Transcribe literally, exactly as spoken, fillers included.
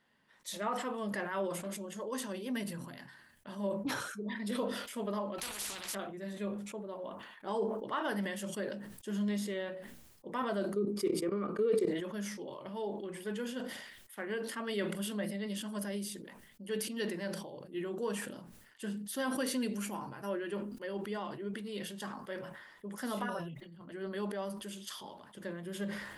只要他们敢来我说什么，说我小姨没结婚呀，然后一般就说不到我。这么喜欢的小姨，但是就说不到我。然后我我爸爸那边是会的，就是那些我爸爸的哥姐姐们嘛，哥哥姐姐就会说。然后我觉得就是，反正他们也不是每天跟你生活在一起呗，你就听着点点头也就过去了。就是虽然会心里不爽吧，但我觉得就没有必要，因为毕竟也是长辈嘛，就不看到爸爸就确平常嘛，就是没有必要就是吵嘛，就感觉就是